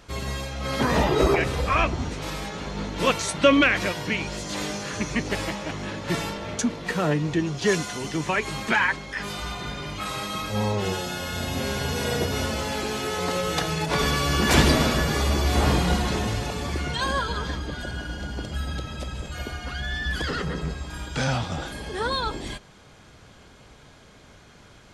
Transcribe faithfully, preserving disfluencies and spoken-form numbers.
Get up! What's the matter, beast? Too kind and gentle to fight back? Oh.